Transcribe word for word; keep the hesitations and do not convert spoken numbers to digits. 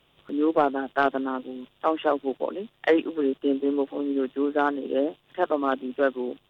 အမျိုးဘာသာသာသနာကိုစောင့်ရှောက်ဖို့ပေါ့လေအဲ့ဒီဥပဒေတင်သွင်းဖို့ဘုန်းကြီးတို့ကြိုးစားနေတယ်ထပ်ပမာဒီအတွက်ကို